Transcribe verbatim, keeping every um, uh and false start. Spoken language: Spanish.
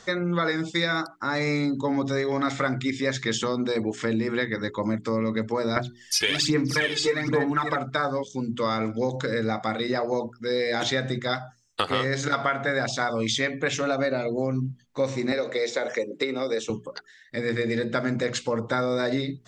En Valencia hay, como te digo, unas franquicias que son de buffet libre, que de comer todo lo que puedas, sí. Y siempre tienen como un apartado junto al wok, la parrilla wok de asiática, Ajá. que es la parte de asado, y siempre suele haber algún cocinero que es argentino, de su, es decir, directamente exportado de allí,